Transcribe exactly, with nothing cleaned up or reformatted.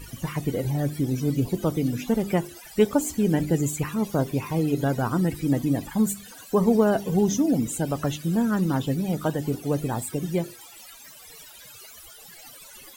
صحة الإرهاب في وجود خطة مشتركة لقصف مركز الصحافة في حي باب عمر في مدينة حمص، وهو هجوم سبق اجتماعا مع جميع قادة القوات العسكرية